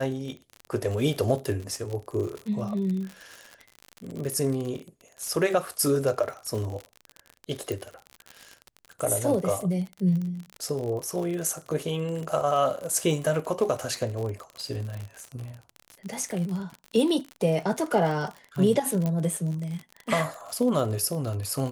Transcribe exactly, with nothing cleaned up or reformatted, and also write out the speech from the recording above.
くてもいいと思ってるんですよ、僕うんは。うん。別に、それが普通だから、その、生きてたら。だからなそうですんか、ね。うん。そう、そういう作品が好きになることが確かに多いかもしれないですね。確かにまあ、意味って後からはい。見出すものですもんね。あ、そうなんです、そうなんです。その